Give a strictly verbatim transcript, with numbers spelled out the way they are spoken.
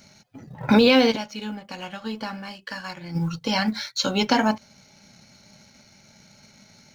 Mila bederatziehun eta laurogeita hamaikagarren urtean, sobietar bat